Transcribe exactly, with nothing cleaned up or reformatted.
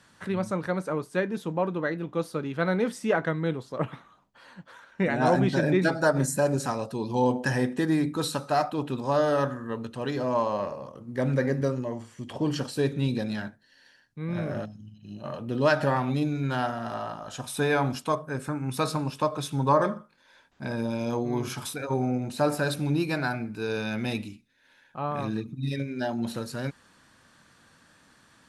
اخري مثلا الخامس او السادس وبرضه بعيد القصه دي، فانا نفسي اكمله الصراحه. يعني هو لا انت انت بيشدني. ابدأ من السادس على طول. هو بت- هيبتدي القصة بتاعته تتغير بطريقة جامدة جدا في دخول شخصية نيجان يعني. امم. آه، دلوقتي عاملين آه، شخصية مشتق في مسلسل مشتق اسمه دارل، آه، امم. وشخصية ومسلسل اسمه نيجان اند آه، ماجي. اه. الاتنين مسلسلين